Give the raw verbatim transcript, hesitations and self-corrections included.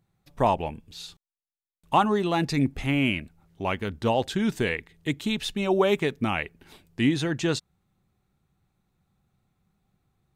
problems. Unrelenting pain, like a dull toothache. It keeps me awake at night. These are just